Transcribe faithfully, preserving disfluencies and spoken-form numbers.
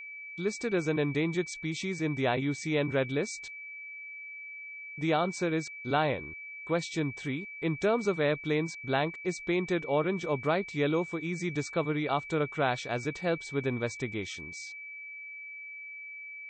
Listed as an endangered species in the I U C N Red List? The answer is lion. Question three. In terms of airplanes, blank is painted orange or bright yellow for easy discovery after a crash as it helps with investigations.